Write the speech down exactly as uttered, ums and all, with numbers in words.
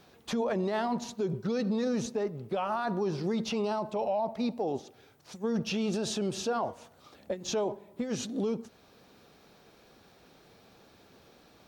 to announce the good news that God was reaching out to all peoples through Jesus himself. And so here's Luke